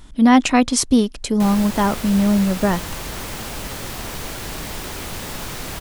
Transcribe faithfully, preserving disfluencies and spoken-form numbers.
Do not try to speak too long without renewing your breath.